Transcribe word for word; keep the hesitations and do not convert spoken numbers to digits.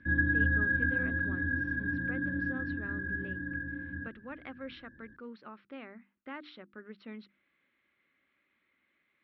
They go thither at once, and spread themselves round the lake. But whatever shepherd goes off there, that shepherd returns